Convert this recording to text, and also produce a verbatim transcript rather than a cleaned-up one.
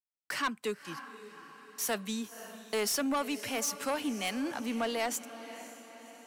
kampdygtigt. Så vi, øh, så må vi passe på hinanden, og vi må lade os